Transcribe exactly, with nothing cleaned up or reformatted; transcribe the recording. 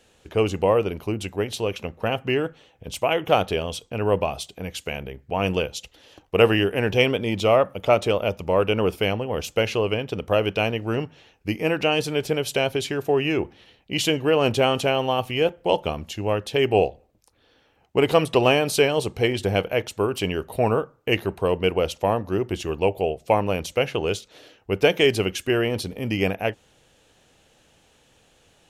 The cozy bar that includes a great selection of craft beer, inspired cocktails, and a robust and expanding wine list. Whatever your entertainment needs are, a cocktail at the bar, dinner with family, or a special event in the private dining room, the energized and attentive staff is here for you. Easton Grill in downtown Lafayette, welcome to our table. When it comes to land sales, it pays to have experts in your corner. AcrePro Midwest Farm Group is your local farmland specialist with decades of experience in Indiana agriculture.